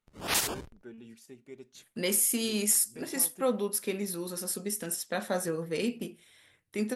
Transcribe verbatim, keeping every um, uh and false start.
Böyle yüksek bir yere çıkıp böyle Nesses, nesses beş altı. produtos que eles usam, essas substâncias para fazer o vape, tem